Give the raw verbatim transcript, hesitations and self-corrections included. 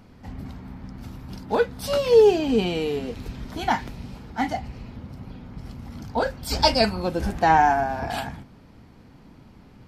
옳지. 니나 앉아. 옳지. 아이고, 그것도 좋다.